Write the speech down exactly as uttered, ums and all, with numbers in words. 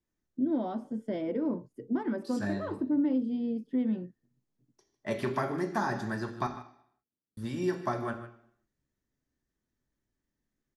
Nossa, sério? Mano, mas quanto você Sério. gasta por mês de streaming? É que eu pago metade, mas eu pago, vi, eu pago